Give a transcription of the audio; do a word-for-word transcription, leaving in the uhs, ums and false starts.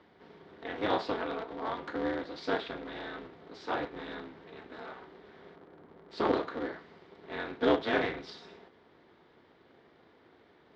And he also had a long career as a session man, a side man, and a solo career. And Bill Jennings